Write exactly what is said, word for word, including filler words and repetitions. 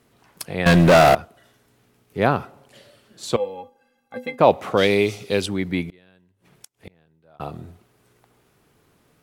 And uh, yeah, so I think I'll pray as we begin. And um,